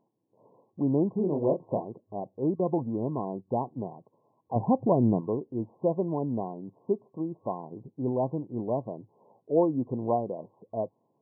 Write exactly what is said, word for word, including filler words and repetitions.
We maintain a website at A W M I dot net. Our helpline number is seven one nine, six three five, one one one one, or you can write us at